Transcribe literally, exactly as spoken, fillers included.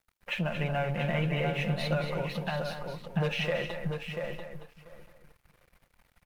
affectionately known in aviation circles as the shed. The shed.